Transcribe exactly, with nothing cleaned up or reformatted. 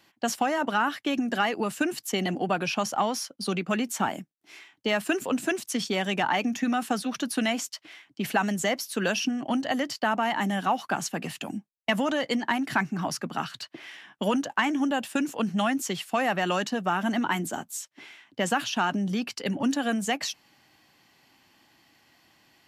Das Feuer brach gegen drei Uhr fünfzehn im Obergeschoss aus, so die Polizei. Der fünfundfünfzigjährige Eigentümer versuchte zunächst, die Flammen selbst zu löschen und erlitt dabei eine Rauchgasvergiftung. Er wurde in ein Krankenhaus gebracht. Rund hundertfünfundneunzig Feuerwehrleute waren im Einsatz. Der Sachschaden liegt im unteren sechs